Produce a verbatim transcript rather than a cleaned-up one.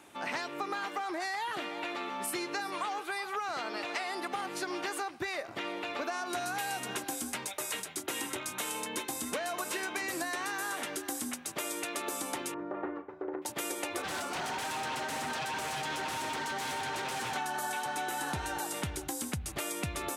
A half a mile from here, you see them old trains running, and you watch them disappear without love. Where would you be now?